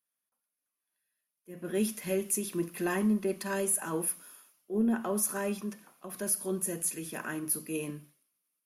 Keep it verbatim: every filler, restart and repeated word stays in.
Der Bericht hält sich mit kleinen Details auf, ohne ausreichend auf das Grundsätzliche einzugehen.